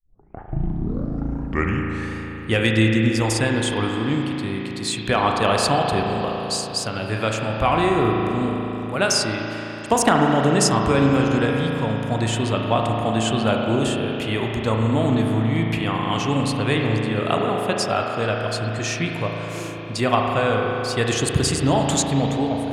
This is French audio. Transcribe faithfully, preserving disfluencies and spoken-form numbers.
Il y avait des, des mises en scène sur le volume qui étaient, qui étaient super intéressantes et bon, bah, ça, ça m'avait vachement parlé. Euh, bon, voilà, c'est... Je pense qu'à un moment donné, c'est un peu à l'image de la vie, quoi. On prend des choses à droite, on prend des choses à gauche, puis au bout d'un moment, on évolue, puis un, un jour, on se réveille, on se dit « Ah ouais, en fait, ça a créé la personne que je suis, quoi. » Dire après, euh, s'il y a des choses précises, non, tout ce qui m'entoure, en fait.